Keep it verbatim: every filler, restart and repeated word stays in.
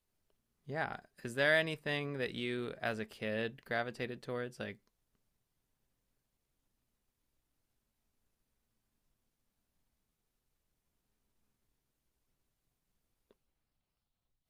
Yeah. Is there anything that you, as a kid, gravitated towards? Like,